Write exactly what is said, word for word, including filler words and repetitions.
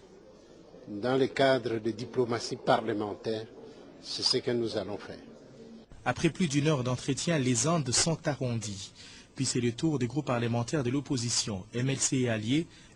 Dans le cadre de diplomatie parlementaire, c'est ce que nous allons faire. Après plus d'une heure d'entretien, les Andes sont arrondies. Puis c'est le tour des groupes parlementaires de l'opposition, M L C et alliés,